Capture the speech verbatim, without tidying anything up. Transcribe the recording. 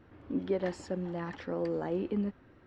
get us some natural light in the